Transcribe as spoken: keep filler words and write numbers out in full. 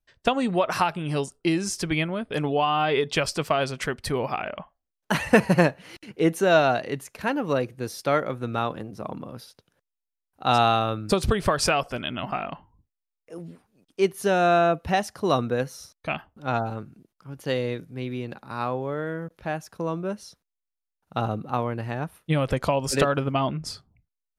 Tell me what Hocking Hills is to begin with, and why it justifies a trip to Ohio. it's uh it's kind of like the start of the mountains almost. Um, so it's pretty far south then in Ohio. It's uh past Columbus. Okay. Um, I would say maybe an hour past Columbus. Um, hour and a half. You know what they call the but start it, of the mountains?